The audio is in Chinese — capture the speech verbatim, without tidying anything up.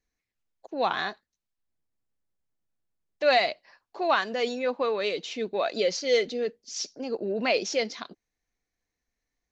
酷玩。对，酷玩的音乐会我也去过，也是就是那个舞美现场。